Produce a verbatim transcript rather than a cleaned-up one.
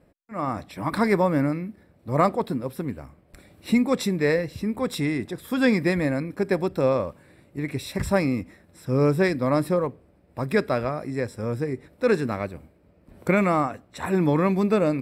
정확하게 보면은 노란 꽃은 없습니다. 흰 꽃인데 흰 꽃이 즉 수정이 되면은 그때부터 이렇게 색상이 서서히 노란색으로 바뀌었다가 이제 서서히 떨어져 나가죠. 그러나 잘 모르는 분들은